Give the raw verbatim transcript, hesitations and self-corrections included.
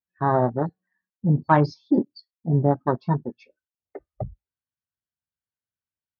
however, implies heat and therefore temperature.